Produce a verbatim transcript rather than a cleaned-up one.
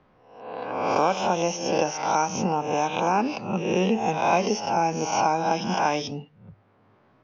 Dort verlässt sie das Grasner Bergland und bildet ein weites Tal mit zahlreichen Eichen.